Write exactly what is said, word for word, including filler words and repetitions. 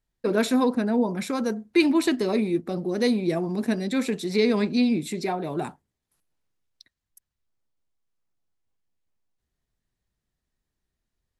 有的时候可能我们说的并不是德语本国的语言，我们可能就是直接用英语去交流了。